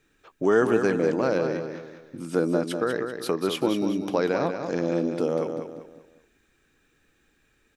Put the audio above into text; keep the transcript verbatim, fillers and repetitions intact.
wherever they may lay, then that's great. So this one played out, and uh,